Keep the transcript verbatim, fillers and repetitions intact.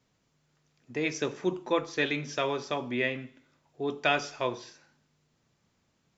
there is a food court selling Soursop behind Otha's house.